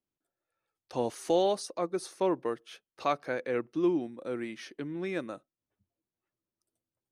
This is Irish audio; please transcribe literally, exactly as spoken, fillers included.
Tá fós agus forbairt tagtha ar bhliaum arís i mbliana.